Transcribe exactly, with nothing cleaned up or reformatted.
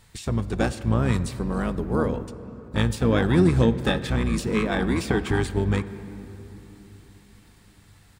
some of the best minds from around the world. And so I really hope that Chinese A I researchers will make